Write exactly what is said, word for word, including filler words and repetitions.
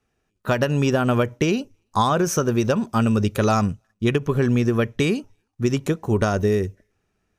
கடன் மீதான வட்டி ஆறு சதவீதம் அனுமதிக்கலாம். எடுப்புகள் மீது வட்டி விதிக்கக்கூடாது.